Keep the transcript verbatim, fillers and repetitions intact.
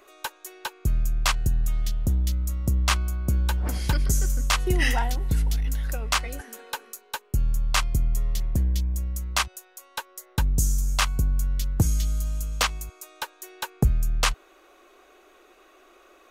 You wild for it. Go crazy.